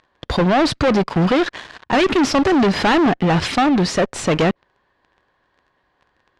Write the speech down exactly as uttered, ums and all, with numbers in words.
Provence pour découvrir avec une centaine de fans la fin de cette saga.